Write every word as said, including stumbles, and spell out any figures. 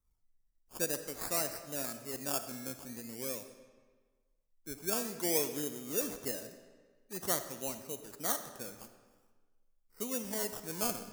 said at precise noun he had not been mentioned in the will. If young Gore really is dead, which I for one hope is not the case, who inherits the money